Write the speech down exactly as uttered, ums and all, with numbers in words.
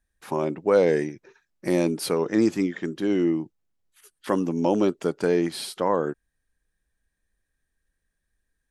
find way. And so anything you can do from the moment that they start